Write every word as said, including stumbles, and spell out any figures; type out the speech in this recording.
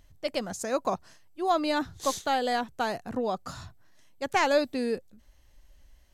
tekemässä joko juomia, koktaileja tai ruokaa. Ja tää löytyy